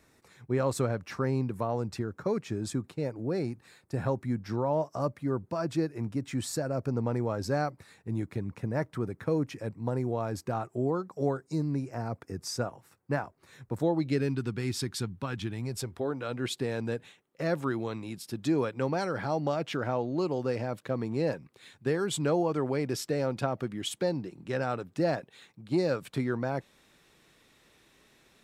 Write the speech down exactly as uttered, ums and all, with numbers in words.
We also have trained volunteer coaches who can't wait to help you draw up your budget and get you set up in the MoneyWise app. And you can connect with a coach at money wise dot org or in the app itself. Now, before we get into the basics of budgeting, it's important to understand that everyone needs to do it, no matter how much or how little they have coming in. There's no other way to stay on top of your spending, get out of debt, give to your max.